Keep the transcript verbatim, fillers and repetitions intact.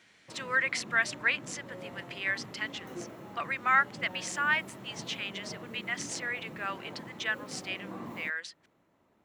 Stewart expressed great sympathy with Pierre's intentions, but remarked that besides these changes it would be necessary to go into the general state of affairs